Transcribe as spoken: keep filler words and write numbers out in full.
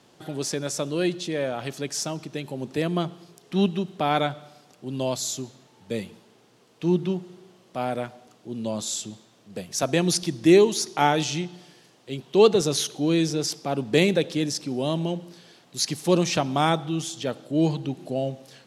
com você nessa noite é a reflexão que tem como tema tudo para o nosso bem. Tudo para o nosso bem. Sabemos que Deus age em todas as coisas para o bem daqueles que o amam, dos que foram chamados de acordo com